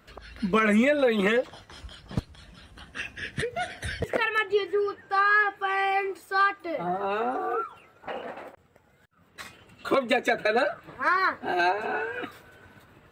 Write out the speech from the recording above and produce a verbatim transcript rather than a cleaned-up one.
बढ़िया लगी है। जूता पैंट शर्ट खूब जचा था ना। हाँ।